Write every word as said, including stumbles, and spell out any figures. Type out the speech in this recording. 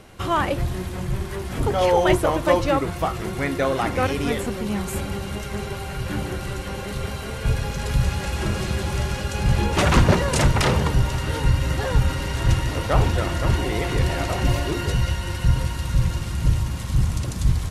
Hi. I'll no, kill myself don't if go I jump. Through the fucking window like an idiot. Find something else. Don't jump. Don't be an idiot now. Don't be stupid.